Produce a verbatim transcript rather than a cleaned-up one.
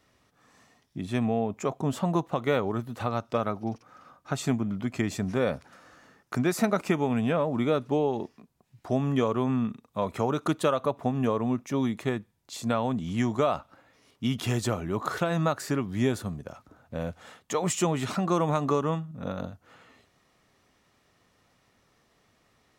이제 뭐 조금 성급하게 올해도 다 갔다라고 하시는 분들도 계신데, 근데 생각해 보면요, 우리가 뭐 봄, 여름, 어, 겨울의 끝자락과 봄, 여름을 쭉 이렇게 지나온 이유가 이 계절, 요 클라이막스를 위해서입니다. 예, 조금씩 조금씩 한 걸음 한 걸음 예,